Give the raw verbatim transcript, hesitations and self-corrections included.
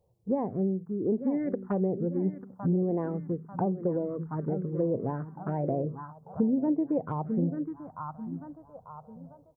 Yeah, and the Interior Department released a new analysis of the Willow Project late last Friday. Can you run through the options?